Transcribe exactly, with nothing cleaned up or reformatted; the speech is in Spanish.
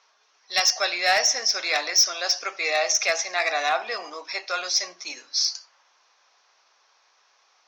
Las cualidades sensoriales son las propiedades que hacen agradable un objeto a los sentidos.